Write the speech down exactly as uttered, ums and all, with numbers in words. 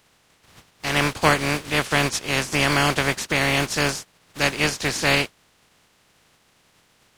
An important difference is the amount of experiences, that is to say,